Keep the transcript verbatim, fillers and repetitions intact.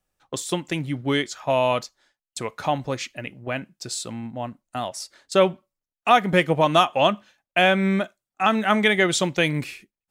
or something you worked hard to accomplish and it went to someone else. So I can pick up on that one. Um, I'm I'm going to go with something